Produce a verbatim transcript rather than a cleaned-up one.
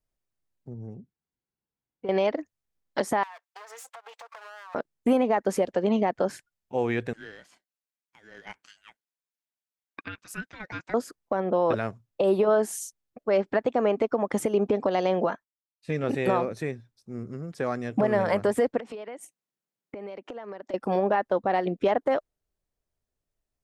Ujú. Tener, o sea, no sé si te has visto como... Tienes gatos, ¿cierto? Tienes gatos. Obvio, te- ¿Sabes que los gatos, te cuando la... ellos, pues prácticamente como que se limpian con la lengua? Sí, no, sí, No. sí, mm, ujú, se baña con Bueno, lengua. entonces prefieres tener que lamerte como un gato para limpiarte